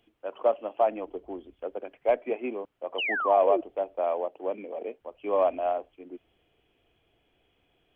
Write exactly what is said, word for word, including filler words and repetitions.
na tukawa tunafanya upekuzi. Sasa katikati ya hilo wakakutwa hao watu sasa watu wanne wale wakiwa wanasindikiza